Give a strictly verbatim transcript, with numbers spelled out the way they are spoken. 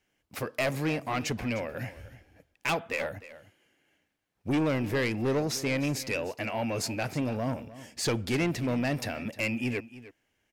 for every entrepreneur out there, we learn very little standing still and almost nothing alone. So get into momentum and either